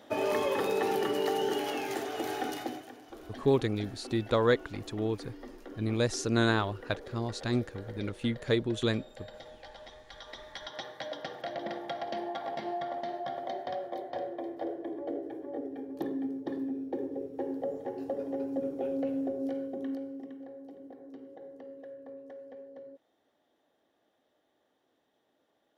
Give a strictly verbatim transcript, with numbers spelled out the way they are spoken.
Accordingly, we steered directly towards it, and in less than an hour had cast anchor within a few cables' length of it.